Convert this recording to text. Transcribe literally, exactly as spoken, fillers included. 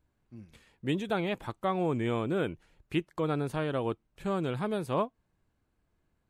음. 민주당의 박강원 의원은 빚 권하는 사회라고 표현을 하면서